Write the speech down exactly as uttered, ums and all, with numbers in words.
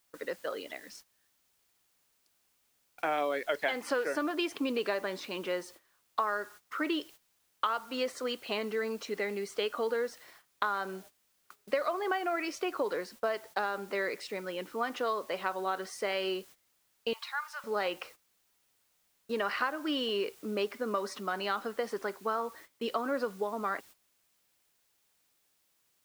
conservative billionaires. Oh, okay. And so sure. some of these community guidelines changes are pretty obviously pandering to their new stakeholders. Um, they're only minority stakeholders, but um, they're extremely influential. They have a lot of say in terms of like, you know, how do we make the most money off of this? It's like, well, the owners of Walmart